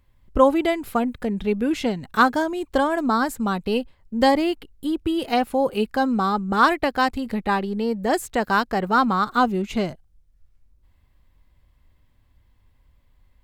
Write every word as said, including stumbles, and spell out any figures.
Provident fund contribution આગામી ત્રણ માસ માટે દરેક ઇપીએફઓ એકમમાં બાર ટકાથી ઘટાડીને દસ ટકા કરવામાં આવ્યું છે.